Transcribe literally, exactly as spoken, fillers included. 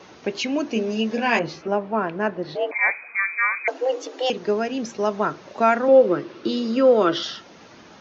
Почему ты не играешь слова? Надо же играть. Мы теперь говорим слова корова и еж.